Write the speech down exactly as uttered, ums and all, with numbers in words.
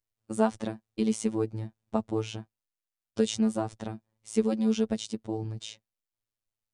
Завтра или сегодня, попозже. Точно завтра, сегодня уже почти полночь.